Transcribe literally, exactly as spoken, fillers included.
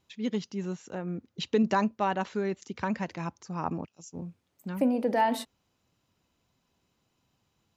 schwierig, dieses, ähm, ich bin dankbar dafür, jetzt die Krankheit gehabt zu haben oder so. Ne? Finde ich total schön.